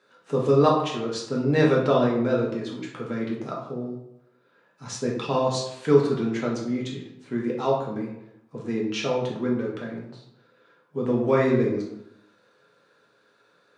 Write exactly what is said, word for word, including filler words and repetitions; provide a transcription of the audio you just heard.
the voluptuous, the never-dying melodies which pervaded that hall, as they passed, filtered and transmuted through the alchemy of the enchanted window panes, were the wailings